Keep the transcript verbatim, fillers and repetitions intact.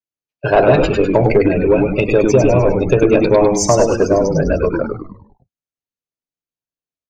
Rabin qui répond que la loi interdit alors un interrogatoire sans la présence d'un avocat.